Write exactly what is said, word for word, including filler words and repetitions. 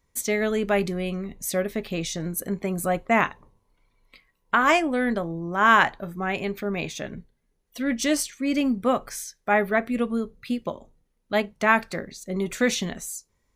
necessarily by doing certifications and things like that. I learned a lot of my information through just reading books by reputable people like doctors and nutritionists